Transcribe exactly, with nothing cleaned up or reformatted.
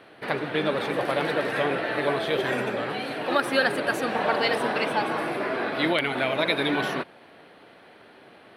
Están cumpliendo con ciertos parámetros que son reconocidos en el mundo, ¿no? ¿Cómo ha sido la aceptación por parte de las empresas? Y bueno, la verdad que tenemos